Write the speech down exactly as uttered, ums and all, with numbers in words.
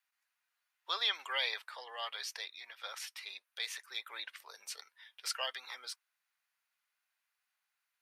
William Gray of Colorado State University basically agreed with Lindzen, describing him as